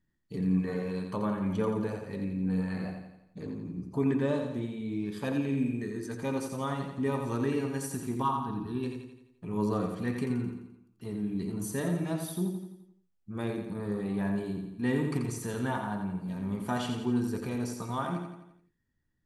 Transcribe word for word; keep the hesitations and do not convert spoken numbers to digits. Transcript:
ال- طبعا الجودة، ال- ال- كل ده بيخلي الذكاء الاصطناعي ليه أفضلية بس في بعض الإيه الوظائف، لكن الإنسان نفسه ما يعني لا يمكن الاستغناء عنه. يعني ما ينفعش نقول الذكاء الاصطناعي